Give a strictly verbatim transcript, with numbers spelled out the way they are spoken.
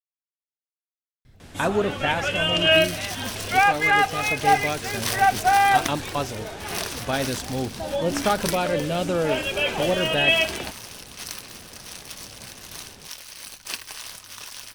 I would have passed on the beach if I were the Tampa Bay Bucks, and I, I'm puzzled by this move. Let's talk about another quarterback